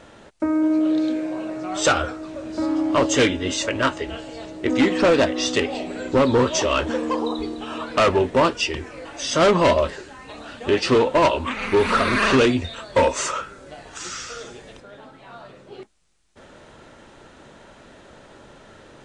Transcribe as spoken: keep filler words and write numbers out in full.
So, I'll tell you this for nothing. If you throw that stick one more time, I will bite you so hard that your arm will come clean off.